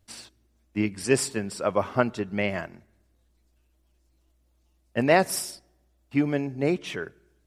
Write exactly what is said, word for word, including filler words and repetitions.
the existence of a hunted man. And that's human nature.